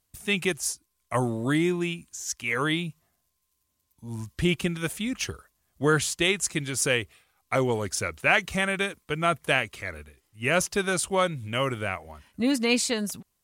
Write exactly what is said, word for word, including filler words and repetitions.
think it's a really scary peek into the future where states can just say, I will accept that candidate, but not that candidate. Yes to this one, no to that one. News Nation's